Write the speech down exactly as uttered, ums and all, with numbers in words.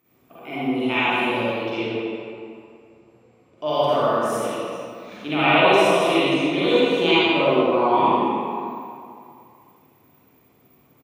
and we have the ability to alter our decisions. You know, I always tell students, you really can't go wrong